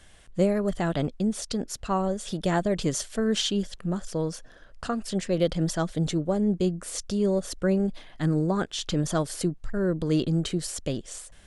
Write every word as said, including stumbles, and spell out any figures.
There, without an instant's pause, he gathered his fur-sheathed muscles, concentrated himself into one big steel spring, and launched himself superbly into space.